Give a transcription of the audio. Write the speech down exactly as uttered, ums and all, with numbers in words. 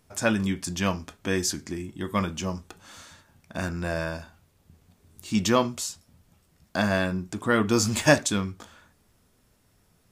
telling you to jump, basically. You're going to jump. And uh, he jumps, and the crowd doesn't catch him.